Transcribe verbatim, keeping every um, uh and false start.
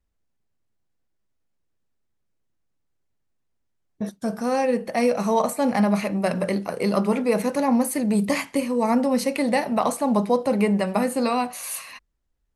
افتكرت، ايوه، هو اصلا انا بحب ب- ب- ال- الادوار اللي بيبقى فيها طالع ممثل بيتهته وعنده مشاكل، ده بقى اصلا بتوتر جدا، بحس اللي هو